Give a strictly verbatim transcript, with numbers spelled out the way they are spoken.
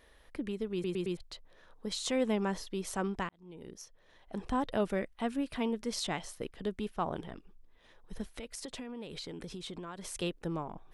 could be the reason. Was sure there must be some bad news, and thought over every kind of distress that could have befallen him, with a fixed determination that he should not escape them all.